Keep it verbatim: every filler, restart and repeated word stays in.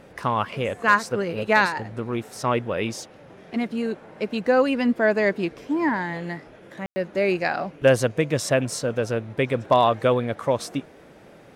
car hit exactly, the, yeah. the, the roof sideways. And if you if you go even further, if you can, kind of, there you go. There's a bigger sensor, there's a bigger bar going across the